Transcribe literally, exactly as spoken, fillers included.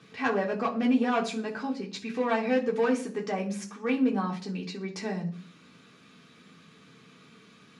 however, got many yards from the cottage before I heard the voice of the dame screaming after me to return.